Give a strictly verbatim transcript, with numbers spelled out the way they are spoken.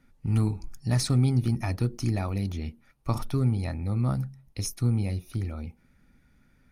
Nu, lasu min vin adopti laŭleĝe: portu mian nomon, estu miaj filoj.